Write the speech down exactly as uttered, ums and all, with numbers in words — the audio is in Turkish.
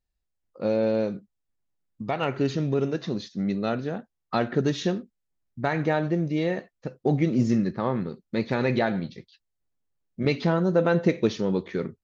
Ee, Ben arkadaşımın barında çalıştım yıllarca. Arkadaşım ben geldim diye t- o gün izinli, tamam mı? Mekana gelmeyecek. Mekana da ben tek başıma bakıyorum.